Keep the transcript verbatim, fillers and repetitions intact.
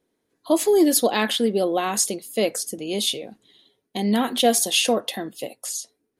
Hopefully this will actually be a lasting fix to the issue, and not just a short-term fix.